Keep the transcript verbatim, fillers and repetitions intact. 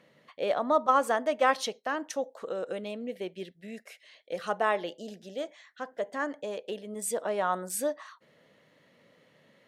Eee, ama bazen de gerçekten çok, eee, önemli ve bir büyük, eee, haberle ilgili hakikaten, eee, elinizi ayağınızı